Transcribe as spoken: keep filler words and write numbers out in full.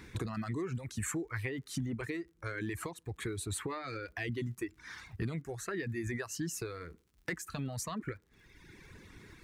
que dans la main gauche, donc il faut rééquilibrer euh, les forces pour que ce soit euh, à égalité. Et donc pour ça, il y a des exercices euh, extrêmement simples